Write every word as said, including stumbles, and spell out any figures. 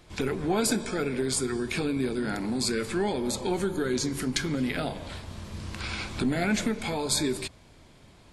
that it wasn't predators that were killing the other animals. After all, it was overgrazing from too many elk. The management policy of